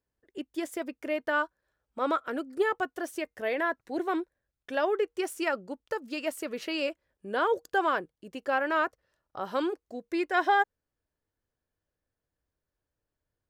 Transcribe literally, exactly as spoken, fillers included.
इत्यस्य विक्रेता मम अनुज्ञापत्रस्य क्रयणात् पूर्वं क्लौड् इत्यस्य गुप्तव्ययस्य विषये न उक्तवान् इति कारणात् अहं कुपितः।